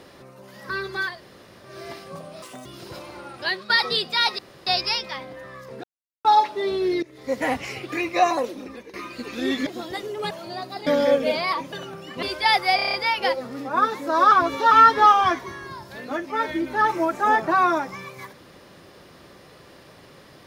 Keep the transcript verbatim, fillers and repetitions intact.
गणपतीचा जय जयकार. ट्रिगर गणपतीचा जय जयकार. असा असा आवाज गणपतीचा मोठा ठाट.